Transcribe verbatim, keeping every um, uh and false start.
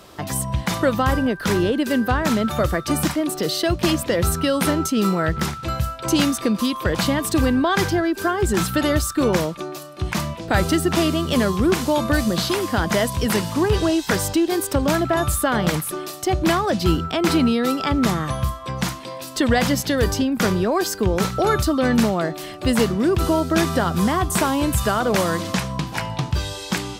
providing a creative environment for participants to showcase their skills and teamwork. Teams compete for a chance to win monetary prizes for their school. Participating in a Rube Goldberg Machine Contest is a great way for students to learn about science, technology, engineering, and math. To register a team from your school or to learn more, visit rube goldberg dot mad science dot org.